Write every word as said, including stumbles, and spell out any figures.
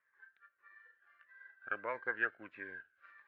Рыбалка в Якутии.